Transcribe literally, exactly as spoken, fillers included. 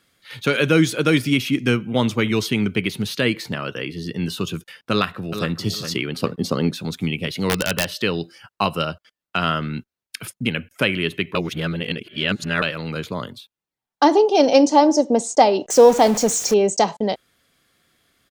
So are those are those the issue the ones where you're seeing the biggest mistakes nowadays? Is it in the sort of the lack of authenticity in something, in something someone's communicating, or are there still other um, you know failures, big bubbles, yeah, and yeah, narrate along those lines? I think in, in terms of mistakes, authenticity is definitely